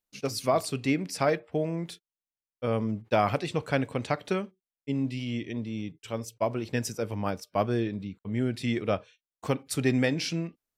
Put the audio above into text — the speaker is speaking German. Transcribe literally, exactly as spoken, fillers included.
Das war zu dem Zeitpunkt, ähm, da hatte ich noch keine Kontakte in die, in die Trans-Bubble, ich nenne es jetzt einfach mal als Bubble, in die Community oder kon- zu den Menschen